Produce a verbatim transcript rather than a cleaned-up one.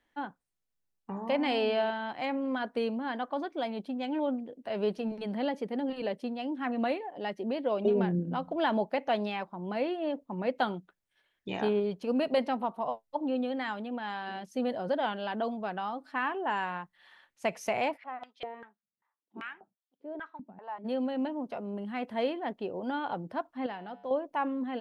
À, cái này Ồ, ờ, em mà tìm á, nó có rất là nhiều chi nhánh luôn, tại vì chị nhìn thấy là chị thấy nó ghi là chi nhánh hai mươi mấy á, là chị biết rồi, ừ, nhưng mà nó cũng là một cái tòa nhà khoảng mấy khoảng mấy tầng. dạ, Thì chị không biết bên trong phòng phòng ốc như như thế nào, nhưng mà sinh viên ở rất là là đông và nó khá là sạch sẽ, khang trang, thoáng, chứ nó không phải là như mấy mấy phòng trọ mình hay thấy là kiểu nó ẩm thấp hay là nó tối tăm hay